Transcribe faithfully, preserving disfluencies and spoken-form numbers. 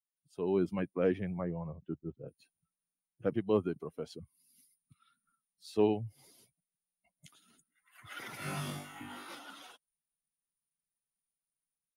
So it's my pleasure and my honor to do that. Happy birthday, Professor. So,